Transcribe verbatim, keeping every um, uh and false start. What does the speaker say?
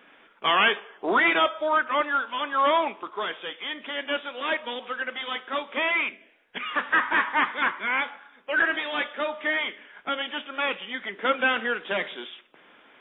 All right? Read up for it on your on your own, for Christ's sake. Incandescent light bulbs are going to be like cocaine. They're going to be like cocaine. I mean, just imagine you can come down here to Texas,